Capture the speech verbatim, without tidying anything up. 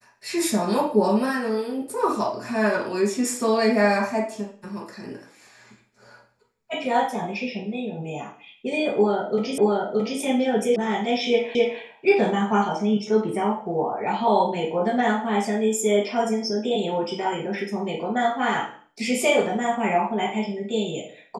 是什么国漫能这么好看？我就去搜了一下，还挺好看的。它主要讲的是什么内容的呀？因为我我之我我之前没有接触漫，但是日本漫画好像一直都比较火，然后美国的漫画像那些超级英雄电影，我知道也都是从美国漫画，就是先有的漫画，然后后来拍成的电影。